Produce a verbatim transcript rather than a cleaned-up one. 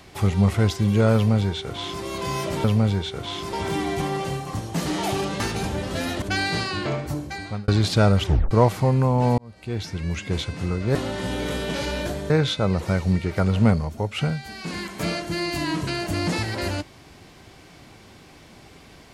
Μορφές στην jazz μαζί σας. Μαζί σας. Φανταζής Τσάρα στο μικρόφωνο και στις μουσικές επιλογές, αλλά θα έχουμε και καλεσμένο απόψε.